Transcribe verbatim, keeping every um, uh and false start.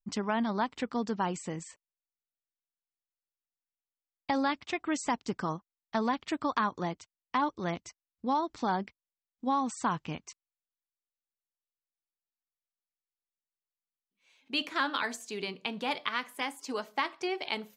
to run electrical devices. Electric receptacle, electrical outlet, outlet, wall plug, wall socket. Become our student and get access to effective and